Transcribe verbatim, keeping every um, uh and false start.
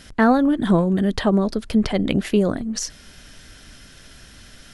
Alan went home in a tumult of contending feelings.